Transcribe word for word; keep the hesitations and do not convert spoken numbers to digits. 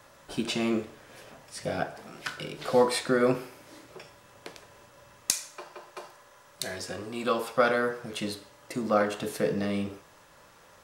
Keychain. It's got a corkscrew. There's a needle threader, which is too large to fit in any